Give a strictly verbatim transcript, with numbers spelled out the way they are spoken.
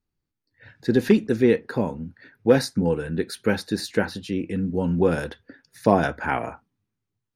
To defeat the Viet Cong, Westmoreland expressed his strategy in one word: firepower.